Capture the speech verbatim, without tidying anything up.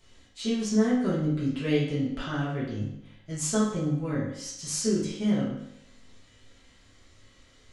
She was not going to be dragged into poverty and something worse to suit him.